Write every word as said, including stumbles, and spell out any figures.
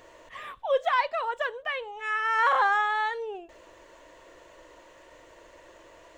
ผู้ชายขอฉันแต่งงาน